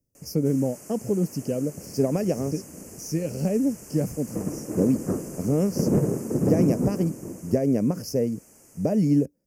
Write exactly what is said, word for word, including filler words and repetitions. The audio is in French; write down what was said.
Personnellement impronosticable. C'est normal, il y a Reims. C'est Rennes qui affronte Reims. Ben oui, Reims gagne à Paris, gagne à Marseille, bat Lille.